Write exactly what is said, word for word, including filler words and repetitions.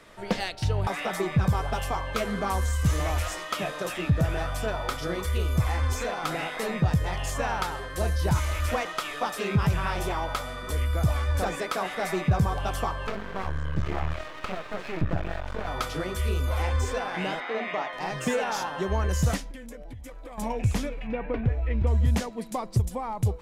Reaction. Hasta beat the motherfucking boss. Lost. Kettle fever metal. Drinking Excel. Nothing but Excel. Would ya quit fucking my high out? Cause it got to be the motherfucking boss. Lost. Kettle fever metal. Drinking Excel. Nothing but Excel. Bitch, you wanna suck? The whole clip, never letting go, you know it's about survival.